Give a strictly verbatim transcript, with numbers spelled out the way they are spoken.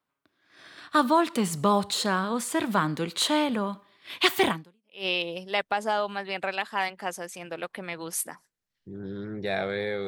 A volte sboccia osservando il cielo e afferrando. Eh, la he pasado más bien relajada en casa haciendo lo que me gusta. Mm, ya veo.